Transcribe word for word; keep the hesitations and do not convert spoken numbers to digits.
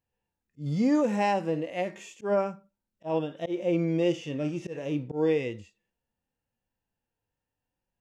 You have an extra element, a, a mission, like you said, a bridge.